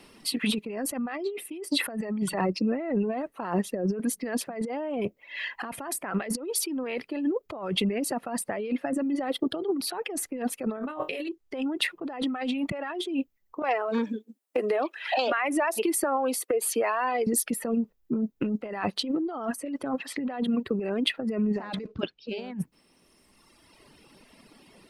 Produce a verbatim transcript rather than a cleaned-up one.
tipo de criança é mais difícil de fazer amizade, não é? Não é fácil. As outras crianças fazem é afastar, mas eu ensino ele que ele não pode, né, se afastar, e ele faz amizade com todo mundo. Só que as crianças que é normal, ele tem uma dificuldade mais de interagir com ela, uhum. entendeu? É. Mas as que são especiais, as que são imperativas, nossa, ele tem uma facilidade muito grande de fazer amizade. Sabe por quê?